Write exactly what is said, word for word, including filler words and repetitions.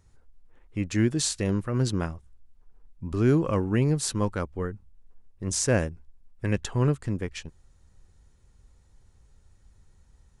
He drew the stem from his mouth, blew a ring of smoke upward, and said, in a tone of conviction,